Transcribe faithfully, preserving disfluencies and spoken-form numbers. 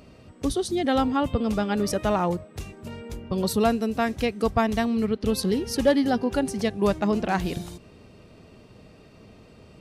khususnya dalam hal pengembangan wisata laut. Pengusulan tentang Kek Gopandang menurut Rusli sudah dilakukan sejak dua tahun terakhir.